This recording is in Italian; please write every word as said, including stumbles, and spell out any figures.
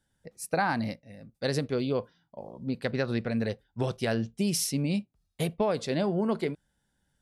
eh, strane. Eh, per esempio io oh, mi è capitato di prendere voti altissimi e poi ce n'è uno che